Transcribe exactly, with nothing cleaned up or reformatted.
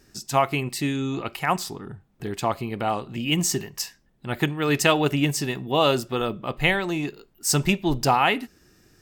talking to a counselor. They're talking about the incident. And I couldn't really tell what the incident was, but uh, apparently some people died